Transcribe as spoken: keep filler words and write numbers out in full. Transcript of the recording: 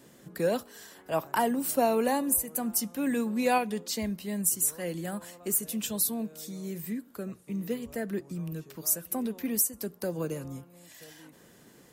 cœur. Alors Alouf Haolam, c'est un petit peu le We Are the Champions israélien et c'est une chanson qui est vue comme une véritable hymne pour certains depuis le sept octobre dernier.